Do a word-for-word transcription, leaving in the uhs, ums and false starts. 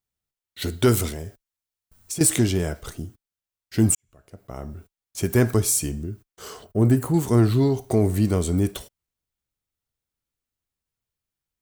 Je devrais. C'est ce que j'ai appris. Je ne suis pas capable. C'est impossible. On découvre un jour qu'on vit dans un étroit